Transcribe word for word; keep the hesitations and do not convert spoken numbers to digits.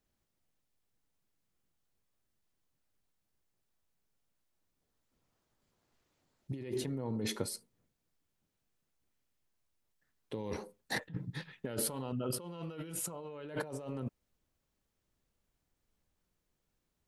bir Ekim ve on beş Kasım. Doğru. Ya son anda son anda bir salvoyla kazandın.